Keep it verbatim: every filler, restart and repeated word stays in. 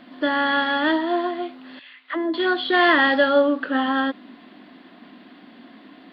side, and your shadow cries.